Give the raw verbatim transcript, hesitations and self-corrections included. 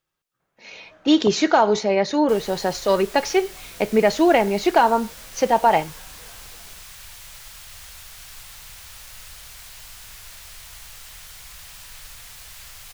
Tiigi sügavuse ja suuruse osas soovitaksin, et mida suurem ja sügavam, seda parem.